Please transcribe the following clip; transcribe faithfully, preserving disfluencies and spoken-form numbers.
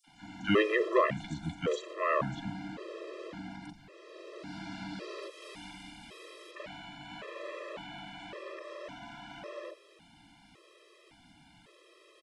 Doing it right. Just fire.